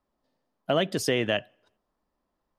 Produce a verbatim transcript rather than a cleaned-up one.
I like to say that